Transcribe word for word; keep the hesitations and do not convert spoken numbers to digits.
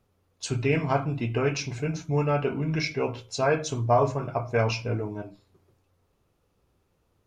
Zudem hatten die Deutschen fünf Monate ungestört Zeit zum Bau von Abwehrstellungen.